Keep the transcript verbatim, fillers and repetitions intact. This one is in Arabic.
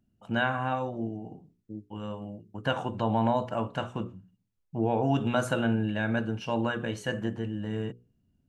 تقنعها و... و... وتاخد ضمانات او تاخد وعود مثلا للعماد ان شاء الله يبقى يسدد